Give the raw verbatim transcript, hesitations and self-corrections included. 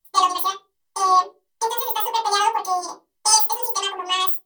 de la universidad. Eh, entonces está súper peleado porque es, es un sistema como más